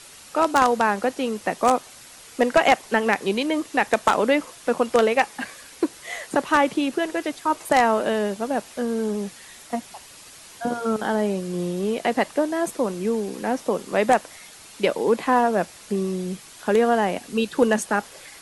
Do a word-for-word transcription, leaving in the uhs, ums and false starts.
ก็เบาบางก็จริงแต่ก็มันก็แอบหนักๆอยู่นิดนึงหนักกระเป๋าด้วยเป็นคนตัวเล็กอะ สะพายทีเพื่อนก็จะชอบแซวเออก็แบบเออ iPad เอออะไรอย่างนี้ iPad ก็น่าสนอยู่น่าสนไว้แบบเดี๋ยวถ้าแบบมีเขาเรียกว่าอะไรอะมีทุนทรัพย์